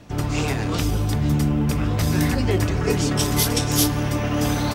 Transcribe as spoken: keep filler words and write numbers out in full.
Man, how are we gonna do this?